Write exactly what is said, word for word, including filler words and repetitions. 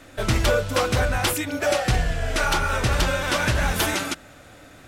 Mtoto akana sindo